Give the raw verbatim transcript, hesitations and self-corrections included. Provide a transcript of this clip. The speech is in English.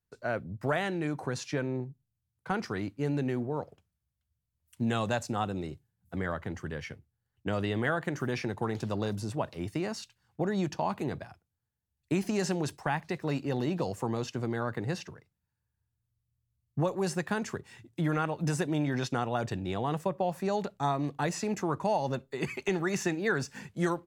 a brand new Christian country in the New World. No, that's not in the American tradition. No, the American tradition, according to the libs, is what? Atheist? What are you talking about? Atheism was practically illegal for most of American history. What was the country? You're not. Does it mean you're just not allowed to kneel on a football field? Um, I seem to recall that in recent years, you're